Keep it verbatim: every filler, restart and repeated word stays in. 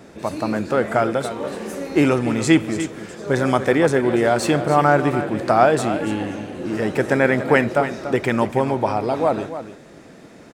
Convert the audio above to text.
Departamento de Caldas y los municipios. Pues en materia de seguridad siempre van a haber dificultades y, y, y hay que tener en cuenta de que no podemos bajar la guardia.